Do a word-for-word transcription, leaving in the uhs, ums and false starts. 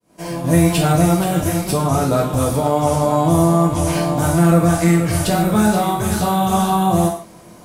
ای کرم تو علت دوام من اربعین کربلا میخوام